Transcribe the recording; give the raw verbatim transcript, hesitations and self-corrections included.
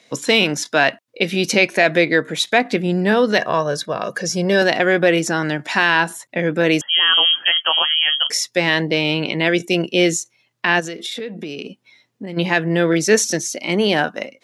things. But if you take that bigger perspective, you know that all is well, because you know that everybody's on their path, everybody's expanding, and everything is as it should be. Then you have no resistance to any of it.